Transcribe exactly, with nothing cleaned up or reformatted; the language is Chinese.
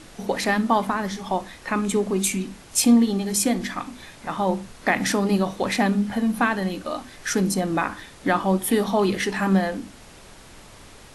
火山爆发的时候，他们就会去亲历那个现场，然后感受那个火山喷发的那个瞬间吧。然后最后也是他们